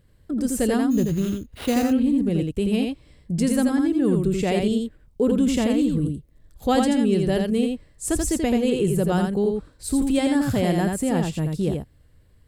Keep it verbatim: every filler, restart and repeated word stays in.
عبدالسلام ندوی شعر الہند میں لکھتے ہیں جس زمانے میں اردو شاعری اردو شاعری ہوئی خواجہ میر درد نے سب سے پہلے اس زبان کو صوفیانہ خیالات سے آشنا کیا۔